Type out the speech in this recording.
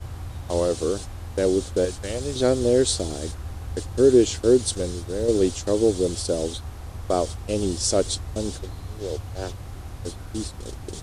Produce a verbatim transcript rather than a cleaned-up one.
However, that was the advantage on their side. The Kurdish herdsmen rarely troubled themselves about any such uncongenial path as peacemaking.